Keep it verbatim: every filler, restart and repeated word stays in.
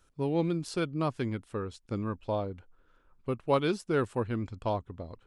The woman said nothing at first, then replied, "But what is there for him to talk about?